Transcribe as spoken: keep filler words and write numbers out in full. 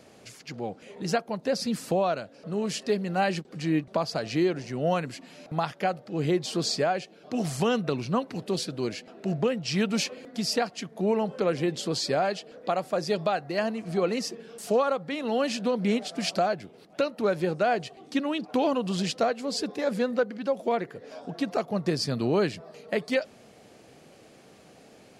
de futebol. Eles acontecem fora, nos terminais de, de passageiros, de ônibus, marcado por redes sociais, por vândalos, não por torcedores, por bandidos que se articulam pelas redes sociais para fazer baderna e violência fora, bem longe do ambiente do estádio. Tanto é verdade que no entorno dos estádios você tem a venda da bebida alcoólica. O que está acontecendo hoje é que